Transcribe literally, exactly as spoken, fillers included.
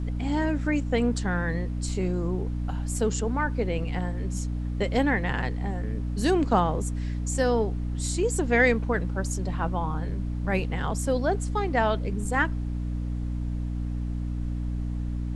Everything turned to uh, social marketing and the internet and Zoom calls. So she's a very important person to have on right now. So let's find out exactly